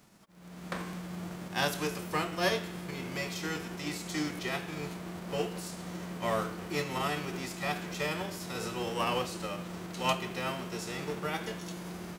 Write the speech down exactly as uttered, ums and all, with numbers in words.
As with the front leg, we need to make sure that these two jacking bolts are in line with these capture channels, as it will allow us to lock it down with this angle bracket.